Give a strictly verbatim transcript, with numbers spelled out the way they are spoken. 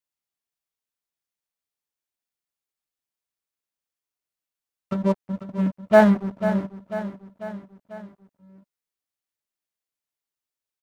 فاهمة، فاهمة، فاهمة، فاهمة، فاهمة.